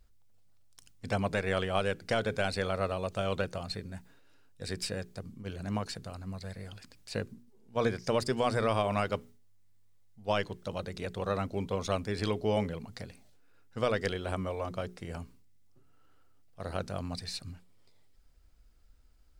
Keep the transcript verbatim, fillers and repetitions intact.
mitä materiaalia käytetään siellä radalla tai otetaan sinne. Ja sitten se, että millä ne maksetaan ne materiaalit. Se, valitettavasti vaan se raha on aika vaikuttava tekijä tuon radan kuntoon saantiin silloin, kun on ongelmakeli. Hyvällä kelillähän me ollaan kaikki ihan parhaita ammatissamme.